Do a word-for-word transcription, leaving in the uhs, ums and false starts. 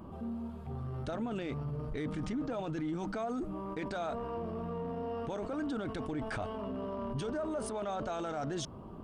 তার মানে এই পৃথিবীতে আমাদের ইহকাল, এটা পরকালের জন্য একটা পরীক্ষা। যদি আল্লাহ সুবহানাহু ওয়া তাআলার আদেশ